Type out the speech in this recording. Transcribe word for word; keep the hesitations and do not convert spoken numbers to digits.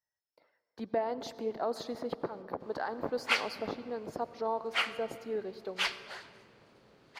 Die Band spielt ausschließlich Punk, mit Einflüssen aus verschiedenen Subgenres dieser Stilrichtung.